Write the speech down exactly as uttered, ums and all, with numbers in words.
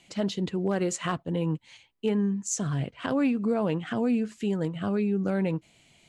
attention to what is happening inside. How are you growing? How are you feeling? How are you learning?